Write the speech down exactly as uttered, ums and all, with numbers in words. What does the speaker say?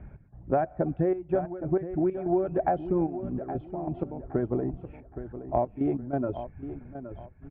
that contagion with which we would assume the responsible privilege of being ministers